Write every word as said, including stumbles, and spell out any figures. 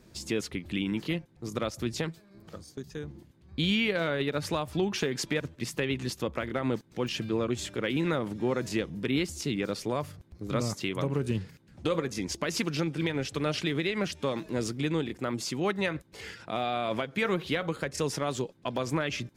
Истецкой клиники. Здравствуйте. Здравствуйте. И Ярослав Лукша, эксперт представительства программы Польша-Беларусь-Украина в городе Бресте. Ярослав, здравствуйте, да, Иван. Добрый день. Добрый день. Спасибо, джентльмены, что нашли время, что заглянули к нам сегодня. Во-первых, я бы хотел сразу обозначить